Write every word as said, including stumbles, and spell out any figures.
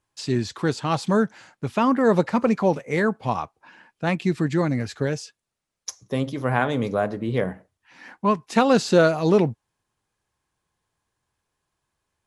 This is Chris Hosmer, the founder of a company called AirPop. Thank you for joining us, Chris. Thank you for having me. Glad to be here. Well, tell us uh, a little